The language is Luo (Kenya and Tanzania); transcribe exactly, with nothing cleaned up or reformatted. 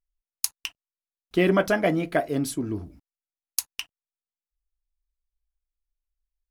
Ker ma Tanganyika en Suluhu.